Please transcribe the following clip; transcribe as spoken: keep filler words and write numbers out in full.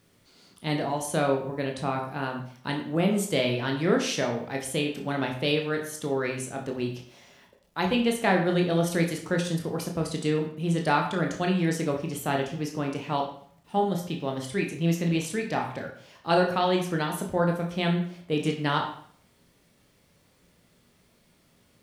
And also, we're going to talk um, on Wednesday on your show. I've saved one of my favorite stories of the week. I think this guy really illustrates as Christians what we're supposed to do. He's a doctor, and twenty years ago, he decided he was going to help homeless people on the streets, and he was going to be a street doctor. Other colleagues were not supportive of him. They did not